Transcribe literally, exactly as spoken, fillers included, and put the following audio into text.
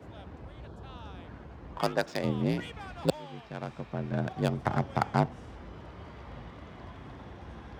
Konteksnya ini lebih bicara kepada yang taat-taat